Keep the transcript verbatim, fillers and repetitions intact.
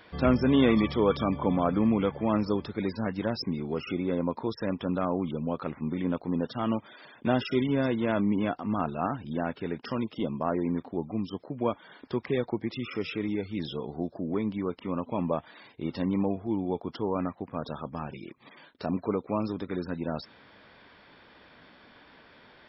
Tanzania imetoa tamko maalumu la kuanza utekelezaji rasmi wa sheria ya makosa ya mtandao ya mwaka elfu mbili na kumi na tano na sheria ya miamala ya kielektroniki ambayo imekuwa gumzo kubwa tokea kupitishwa sheria hizo, huku wengi wakiona kwamba itanyima uhuru wa kutoa na kupata habari. Tamko la kuanza utekelezaji rasmi